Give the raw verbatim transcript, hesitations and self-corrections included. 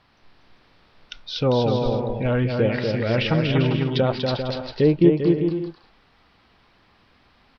So here is the Excel version. You just take it